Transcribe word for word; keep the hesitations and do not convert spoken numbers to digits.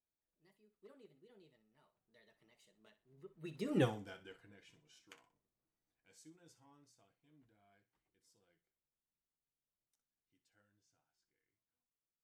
nephew. We don't even we don't even know their their connection, but we do know that their connection was strong. As soon as Han saw him die, it's like he turned Sasuke